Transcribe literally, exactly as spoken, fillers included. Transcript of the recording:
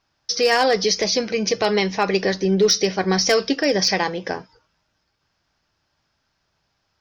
Industrial existeixen principalment fàbriques d'indústria farmacèutica i de ceràmica.